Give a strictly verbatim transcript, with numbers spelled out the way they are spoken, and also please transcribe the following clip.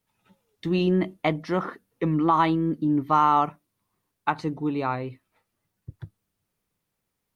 Dwi'n edrych ymlaen yn fawr at y gwyliau.